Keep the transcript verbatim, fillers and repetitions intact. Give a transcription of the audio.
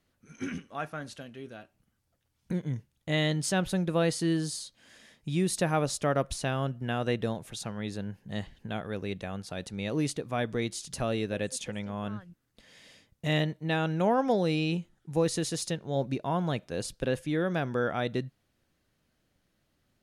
iPhones don't do that. Mm-mm. And Samsung devices used to have a startup sound. Now they don't for some reason. Eh, not really a downside to me. At least it vibrates to tell you that it's turning on. And now normally Voice Assistant won't be on like this, but if you remember, I did